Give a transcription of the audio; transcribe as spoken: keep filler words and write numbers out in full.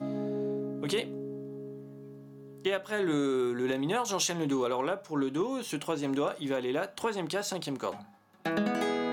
Ok. Et après le, le La mineur, j'enchaîne le Do. Alors là, pour le Do, ce troisième doigt, il va aller là, troisième case, cinquième corde.